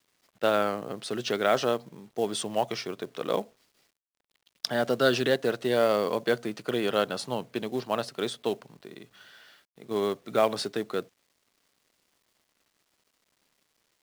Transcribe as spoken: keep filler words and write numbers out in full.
tą absoliučią grąžą po visų mokesčių ir taip toliau. Tada žiūrėti, ar tie objektai tikrai yra, nes nu, pinigų žmonės tikrai sutaupom. Tai jeigu gaunasi taip, kad